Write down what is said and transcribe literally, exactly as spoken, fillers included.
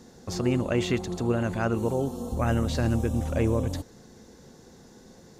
مواصلين، وأي شيء تكتبوا لنا في هذا الجروب، وأهلا وسهلا بكم في أي وقت.